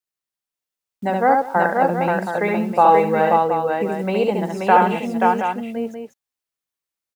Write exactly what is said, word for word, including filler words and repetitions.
Never a part of mainstream Bollywood, he's made an astonishingly